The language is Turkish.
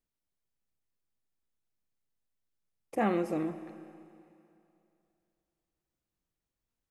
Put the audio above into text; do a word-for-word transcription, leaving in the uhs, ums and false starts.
Tamam o zaman.